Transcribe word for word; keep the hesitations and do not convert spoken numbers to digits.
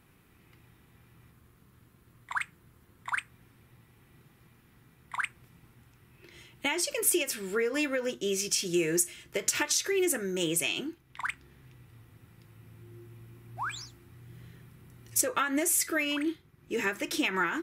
And as you can see, it's really, really easy to use. The touchscreen is amazing. So on this screen, you have the camera.